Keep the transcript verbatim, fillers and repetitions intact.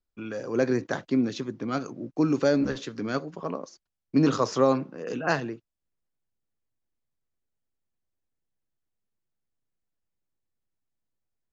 ولجنه التحكيم نشفت دماغ وكله فاهم نشف دماغه، فخلاص مين الخسران؟ الاهلي.